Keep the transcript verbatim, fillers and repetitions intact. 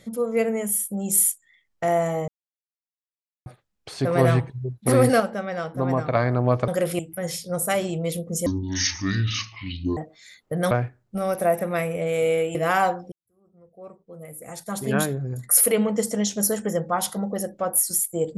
estou a ver nesse, nisso. Também não. Psicologicamente para Também isso. não, também não, Não também me não. atrai, não me Não atrai. gravido, mas não sei, mesmo conhecendo, Os riscos da. não, não atrai também é, a idade e tudo no corpo, né? Acho que nós Yeah, temos yeah, yeah. que sofrer muitas transformações, por exemplo, acho que é uma coisa que pode suceder